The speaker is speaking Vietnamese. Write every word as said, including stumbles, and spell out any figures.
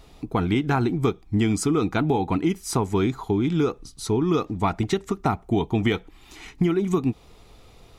quản lý đa lĩnh vực nhưng số lượng cán bộ còn ít so với khối lượng, số lượng và tính chất phức tạp của công việc. Nhiều lĩnh vực